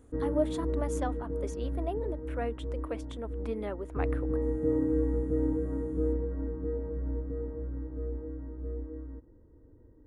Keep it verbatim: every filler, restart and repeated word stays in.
I will shut myself up this evening and approach the question of dinner with my cook.